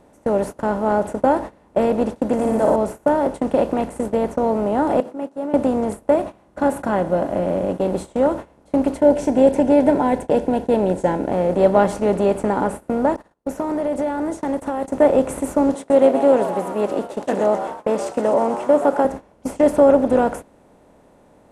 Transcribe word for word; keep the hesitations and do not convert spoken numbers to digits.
istiyoruz kahvaltıda. E, bir iki dilinde olsa, çünkü ekmeksiz diyet olmuyor. Ekmek yemediğinizde kas kaybı e, gelişiyor. Çünkü çoğu kişi diyete girdim artık ekmek yemeyeceğim e, diye başlıyor diyetine aslında. Bu son derece yanlış. Hani tartıda eksi sonuç görebiliyoruz biz. bir iki kilo, beş kilo, on kilo, fakat bir süre sonra bu durak